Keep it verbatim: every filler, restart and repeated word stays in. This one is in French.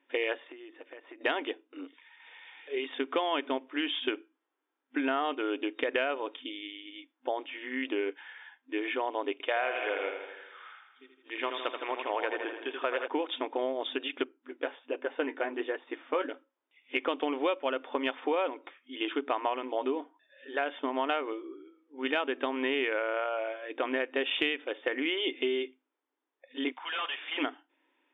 fait assez, ça fait assez dingue. Mm. Et ce camp est en plus plein de, de cadavres qui pendus, de, de gens dans des cages, euh, des gens tout simplement qui ont regardé de, de travers courtes. Donc on, on se dit que le, le pers- la personne est quand même déjà assez folle. Et quand on le voit pour la première fois, donc il est joué par Marlon Brando. Là, à ce moment-là, Willard est emmené, euh, est emmené attaché face à lui, et les couleurs du film